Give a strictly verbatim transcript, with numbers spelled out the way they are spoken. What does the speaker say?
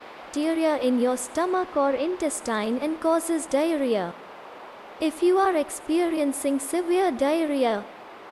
bacteria in your stomach or intestine and causes diarrhea. If you are experiencing severe diarrhea,